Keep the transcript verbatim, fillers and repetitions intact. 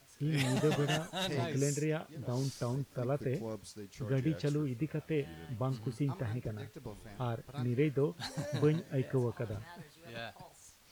ಈ ಮುದಗಡ ᱜᱞᱮᱱᱰᱨᱤᱭᱟ ᱰᱟᱣᱩᱱᱴᱟᱣᱩᱱ ᱛᱟᱞᱟᱛᱮ ᱜᱟᱹᱰᱤ ᱪᱟᱹᱞᱩ ᱤᱫᱤ ᱠᱟᱛᱮ ᱵᱟᱝ ᱠᱩᱥᱤᱧ ᱛᱟᱦᱮᱸ ᱠᱟᱱᱟ ᱟᱨ ᱱᱤᱨᱟᱹᱭ ᱫᱚ ᱵᱟᱹᱧ ᱟᱹᱭᱠᱟᱹᱣ ᱟᱠᱟᱫᱟ ᱾